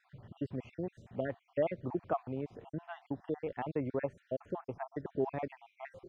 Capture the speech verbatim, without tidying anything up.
these news that tech group companies in the U K and the U S also decided to go ahead and invest